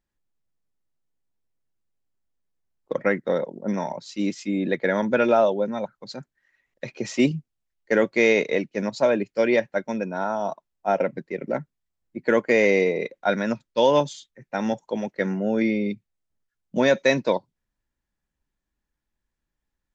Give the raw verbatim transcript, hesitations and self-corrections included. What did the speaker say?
Correcto. Bueno, si, si le queremos ver el lado bueno a las cosas, es que sí, creo que el que no sabe la historia está condenado a repetirla. Y creo que al menos todos estamos como que muy, muy atentos.